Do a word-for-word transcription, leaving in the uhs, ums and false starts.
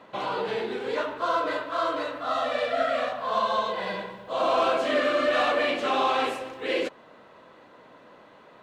Hallelujah, amen, amen, hallelujah, amen. Oh, Judah, rejoice, rejoice.